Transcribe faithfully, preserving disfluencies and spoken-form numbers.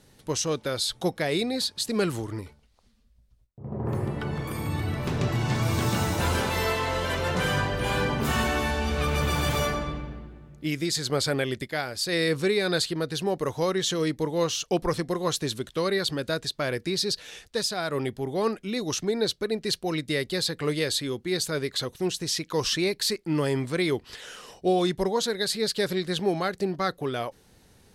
ποσότητας κοκαίνης στη Μελβούρνη. Οι ειδήσεις μας αναλυτικά. Σε ευρύ ανασχηματισμό προχώρησε ο, υπουργός, ο πρωθυπουργός της Βικτόριας μετά τις παραιτήσεις τεσσάρων υπουργών λίγους μήνες πριν τις πολιτιακές εκλογές, οι οποίες θα διεξαχθούν στις είκοσι έξι Νοεμβρίου. Ο Υπουργός Εργασίας και Αθλητισμού Μάρτιν Μπάκουλα